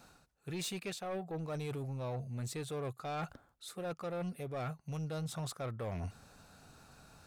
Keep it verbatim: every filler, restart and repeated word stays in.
ऋषिकेशआव गंगानि रुगुङाव मोनसे जर'खा चूड़ाकरण एबा मुंडन संस्कार दं।